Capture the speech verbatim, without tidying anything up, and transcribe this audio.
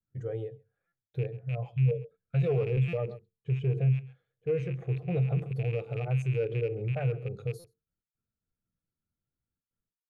专业。对，然后而且我那个学校就是但是就是是普通的，很普通的、很垃圾的这个民办的本科